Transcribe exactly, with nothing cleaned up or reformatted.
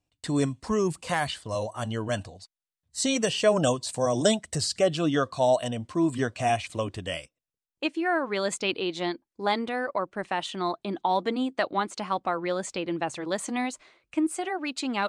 to improve cash flow on your rentals. See the show notes for a link to schedule your call and improve your cash flow today. If you're a real estate agent, lender, or professional in Albany that wants to help our real estate investor listeners, consider reaching out